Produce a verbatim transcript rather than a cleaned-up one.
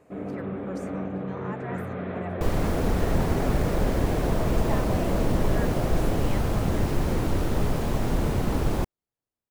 with your personal email address and whatever you want. That way, your spam